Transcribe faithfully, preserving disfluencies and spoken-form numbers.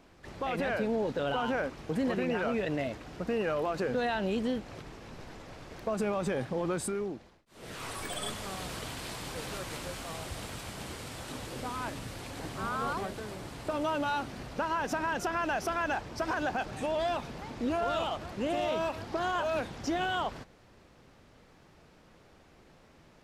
抱歉，听我的啦。抱歉，我是你的领航员呢。我听你的，抱歉。对啊，你一直。抱歉，抱歉，我的失误。上岸。好。上岸吗？上岸，上岸，上岸了，上岸了，上岸了。左、右、零、八、九。